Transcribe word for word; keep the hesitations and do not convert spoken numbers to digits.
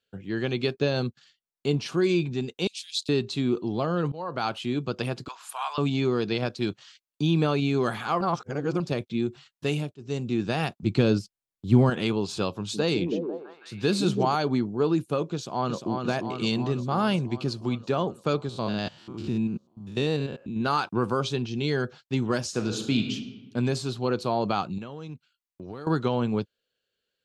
You're going to get them intrigued and interested to learn more about you, but they have to go follow you, or they have to email you, or however they're going to contact you. They have to then do that because you weren't able to sell from stage. So this is why we really focus on, on that end in mind, because if we don't focus on that, we can then not reverse engineer the rest of the speech. And this is what it's all about, knowing where we're going with